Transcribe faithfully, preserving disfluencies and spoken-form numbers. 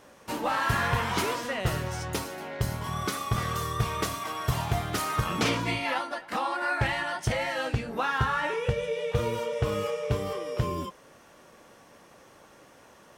Why? She says, meet me on the corner and I'll tell you why.